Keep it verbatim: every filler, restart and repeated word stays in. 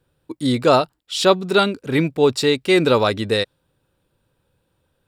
ಈಗ ಶಬ್ದ್ರಂಗ್ ರಿಂಪೋಚೆ ಕೇಂದ್ರವಾಗಿದೆ.